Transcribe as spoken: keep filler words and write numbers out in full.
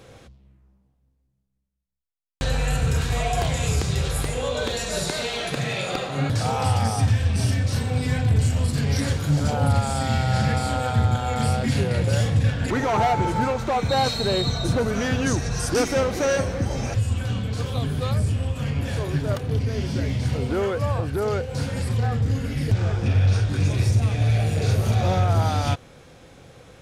We gonna have it. If you don't start fast today, it's gonna be me and you. You understand what I'm saying? What's up, son? So let's have a good day today. Let's do it. Let's do it. Uh,